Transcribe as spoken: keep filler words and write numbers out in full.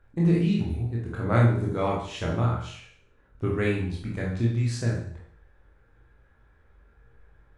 In the evening, at the command of the god Shamash, the rains began to descend.